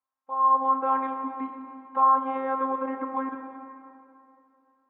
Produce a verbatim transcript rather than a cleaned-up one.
பாமாந்தானில் குட்டி தாயே அதை உதறிட்டு போயிடு.